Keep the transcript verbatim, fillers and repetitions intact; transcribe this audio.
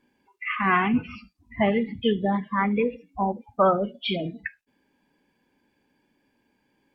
Hands held to the handles of her jug.